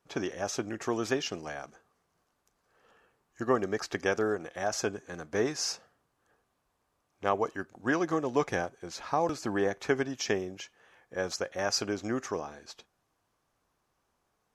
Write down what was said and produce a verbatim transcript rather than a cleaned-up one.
to the acid neutralization lab. You're going to mix together an acid and a base. Now what you're really going to look at is how does the reactivity change as the acid is neutralized.